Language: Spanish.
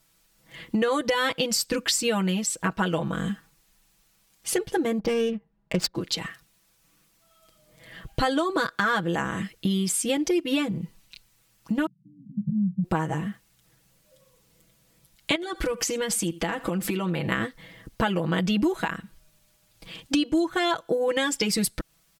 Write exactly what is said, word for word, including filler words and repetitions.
No da instrucciones a Paloma. Simplemente escucha. Paloma habla y siente bien. No ocupada. En la próxima cita con Filomena, Paloma dibuja. Dibuja unas de sus